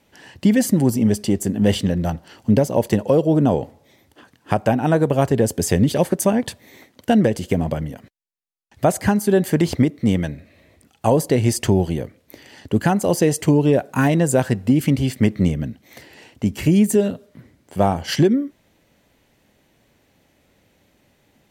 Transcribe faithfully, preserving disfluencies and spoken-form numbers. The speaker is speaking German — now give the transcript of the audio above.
Die wissen, wo sie investiert sind, in welchen Ländern. Und das auf den Euro genau. Hat dein Anlageberater dir das bisher nicht aufgezeigt? Dann melde dich gerne mal bei mir. Was kannst du denn für dich mitnehmen aus der Historie? Du kannst aus der Historie eine Sache definitiv mitnehmen. Die Krise war schlimm.